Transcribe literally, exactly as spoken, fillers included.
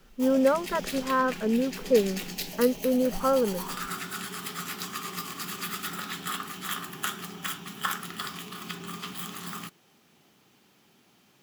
You know that we have a new king and a new parliament.